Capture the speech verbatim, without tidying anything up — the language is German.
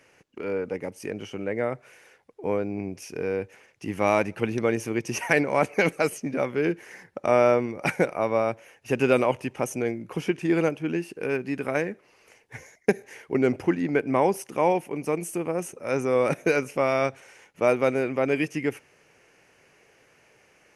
Äh, da gab es die Ente schon länger. Und äh, die war, die konnte ich immer nicht so richtig einordnen, was sie da will. Ähm, aber ich hatte dann auch die passenden Kuscheltiere natürlich, äh, die drei. Und einen Pulli mit Maus drauf und sonst so was. Also, das war, war, war eine, war eine richtige